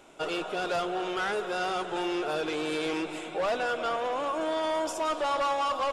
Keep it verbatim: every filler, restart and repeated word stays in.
أولئك لهم عذاب أليم ولمن صبر وغفر